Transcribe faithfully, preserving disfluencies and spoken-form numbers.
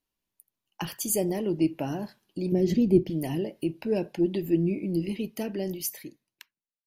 Artisanale au départ, l'imagerie d'Épinal est peu à peu devenue une véritable industrie.